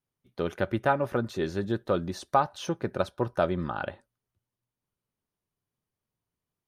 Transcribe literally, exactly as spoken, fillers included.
Il capitano francese gettò il dispaccio che trasportava in mare.